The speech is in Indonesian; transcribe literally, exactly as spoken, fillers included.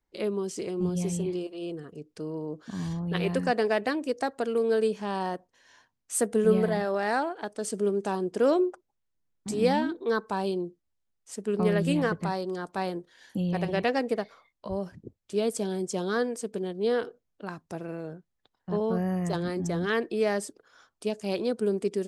Emosi-emosi Iya iya. sendiri, nah itu. Oh, Nah itu ya. kadang-kadang kita perlu ngelihat, sebelum Iya. rewel atau sebelum tantrum, dia Mhm. ngapain, sebelumnya Oh, lagi iya bener. ngapain ngapain. Iya iya. Kadang-kadang kan kita, "Oh dia jangan-jangan sebenarnya laper, oh Laper, heeh. jangan-jangan iya s dia kayaknya belum tidur